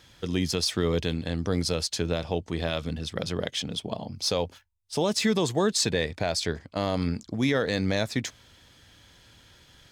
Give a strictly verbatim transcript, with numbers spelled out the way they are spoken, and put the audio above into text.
leads us through it and, and brings us to that hope we have in his resurrection as well. So, so let's hear those words today, Pastor. Um, we are in Matthew